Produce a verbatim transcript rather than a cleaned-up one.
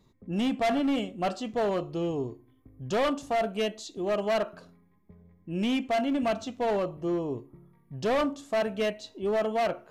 నీ పనిని మర్చిపోవద్దు. Don't forget your work. నీ పనిని మర్చిపోవద్దు. Don't forget your work.